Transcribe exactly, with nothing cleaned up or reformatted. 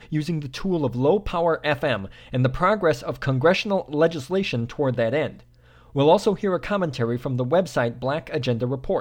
using the tool of low-power F M and the progress of congressional legislation toward that end. We'll also hear a commentary from the website Black Agenda Report.